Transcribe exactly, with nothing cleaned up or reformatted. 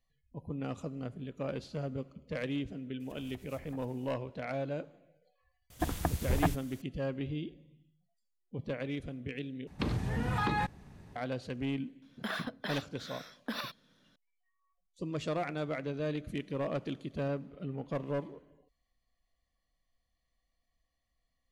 وكنا أخذنا في اللقاء السابق تعريفا بالمؤلف رحمه الله تعالى، وتعريفا بكتابه، وتعريفا بعلم على سبيل الاختصار. ثم شرعنا بعد ذلك في قراءة الكتاب المقرر